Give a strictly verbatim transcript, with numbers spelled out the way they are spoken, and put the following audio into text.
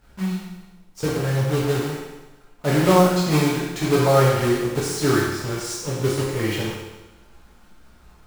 Second, I do not need to remind you of the seriousness of this occasion.